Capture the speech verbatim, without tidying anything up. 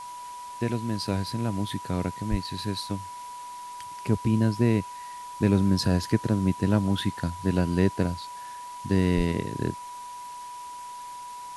De los mensajes en la música, ahora que me dices esto, ¿qué opinas de, de los mensajes que transmite la música, de las letras, de, de